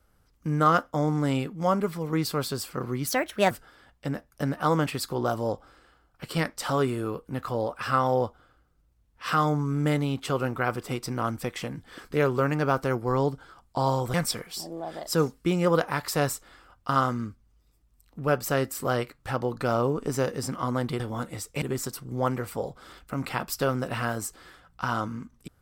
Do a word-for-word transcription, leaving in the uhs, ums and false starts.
not only wonderful resources for research, we have in, in the elementary school level, I can't tell you, Nicole, how how many children gravitate to nonfiction. They are learning about their world, all the answers. I love it. So being able to access um, websites like Pebble Go is a is an online data one is a database that's wonderful from Capstone that has um,